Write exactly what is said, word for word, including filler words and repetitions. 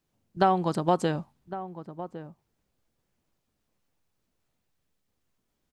나온 거죠. 맞아요. 나온 거죠. 맞아요.